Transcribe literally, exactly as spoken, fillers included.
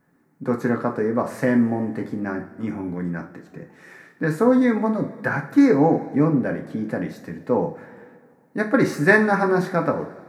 どちらかといえば専門的な日本語になってきて、でそういうものだけを読んだり聞いたりしてると、やっぱり自然な話し方を